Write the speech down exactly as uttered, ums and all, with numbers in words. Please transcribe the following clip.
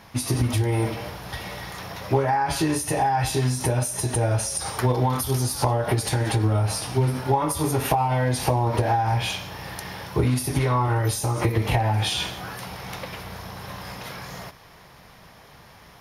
used to be dreamed. What ashes to ashes, dust to dust. What once was a spark has turned to rust. What once was a fire has fallen to ash. What used to be honor is sunk into cash.